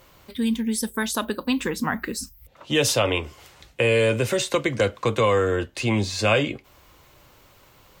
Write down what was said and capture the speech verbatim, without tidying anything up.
To introduce the first topic of interest, Marcus. Yes, Sammy. Uh, the first topic that caught our team's eye